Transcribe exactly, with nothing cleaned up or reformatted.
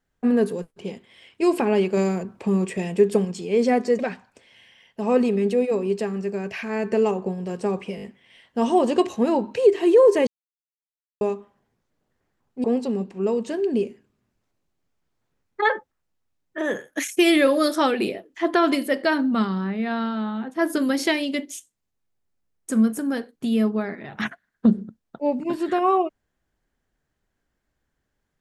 他们的昨天又发了一个朋友圈，就总结一下这吧。然后里面就有一张这个她的老公的照片，然后我这个朋友 B 他又在你老公怎么不露正脸？嗯，黑人问号脸，他到底在干嘛呀？他怎么像一个，怎么这么爹味儿呀？我不知道，